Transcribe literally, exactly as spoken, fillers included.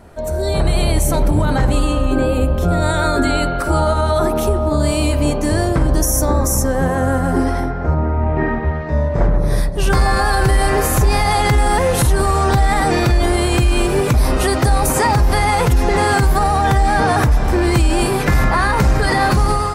Sans toi ma vie n'est qu'un décor qui brille vide de sens. Je remue le ciel le jour, la nuit. Je danse avec le vent, la pluie. Un peu d'amour.